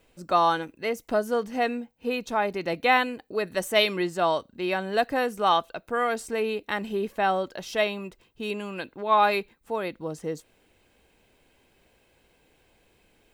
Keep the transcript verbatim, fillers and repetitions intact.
was gone. This puzzled him. He tried it again, with the same result. The onlookers laughed uproariously, and he felt ashamed. He knew not why, for it was his